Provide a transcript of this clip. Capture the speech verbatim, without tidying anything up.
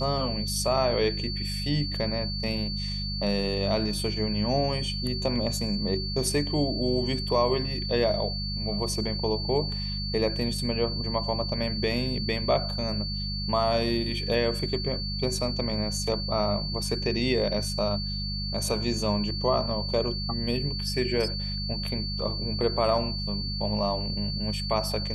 ensaio, a equipe fica, né? Tem é, ali suas reuniões e também, assim, eu sei que o, o virtual, ele, é, como você bem colocou, ele atende isso de uma de uma forma também bem, bem bacana. Mas é, eu fiquei pe- pensando também, né? Se a, a- você teria essa, essa visão de, pô, ah, não, eu quero, mesmo que seja um, quin- um preparar um, vamos lá, um, um um espaço aqui